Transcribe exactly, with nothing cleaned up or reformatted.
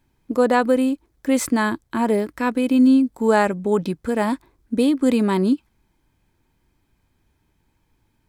ग'दावरी, कृष्णा आरो कावेरीनि गुवार ब द्वीपफोरा बे बोरिमानि